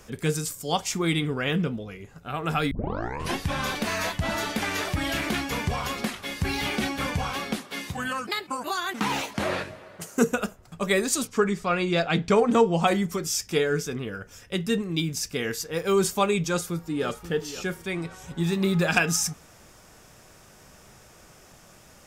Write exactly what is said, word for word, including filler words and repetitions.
because it's fluctuating randomly. I don't know how you... Okay, this is pretty funny, yet I don't know why you put scarce in here. It didn't need scarce. It, it was funny just with the uh, pitch shifting. You didn't need to add...